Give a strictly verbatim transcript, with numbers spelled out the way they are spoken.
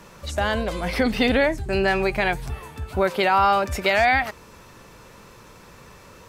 Band on my computer, and then we kind of work it out together.